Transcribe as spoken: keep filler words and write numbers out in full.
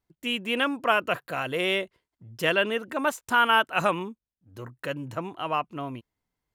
प्रतिदिनं प्रातःकाले जलनिर्गमस्थानात् अहं दुर्गन्धम् अवाप्नोमि।